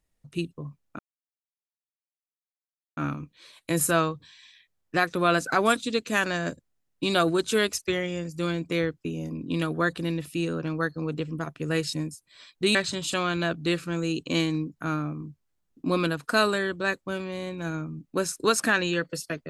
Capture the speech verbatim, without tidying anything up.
people. Um, and so, Doctor Wallace, I want you to kind of, you know, with your experience doing therapy and, you know, working in the field and working with different populations, do you actually showing up differently in um, women of color, Black women? Um, what's what's kind of your perspective?